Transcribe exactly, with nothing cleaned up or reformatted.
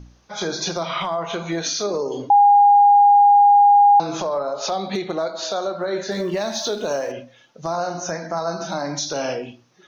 touches to the heart of your soul. And for it, some people out celebrating yesterday, Saint Valentine's Day.